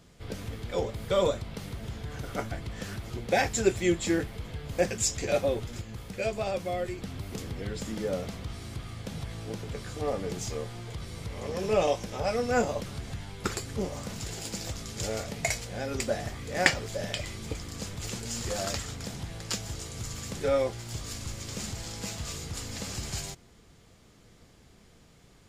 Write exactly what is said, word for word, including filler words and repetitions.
Go away. Go away. All right. Back to the Future. Let's go. Come on, Marty. There's the, uh, look at the common, so, I don't know. I don't know. All right. Out of the bag. Out of the bag. This guy. Let's go.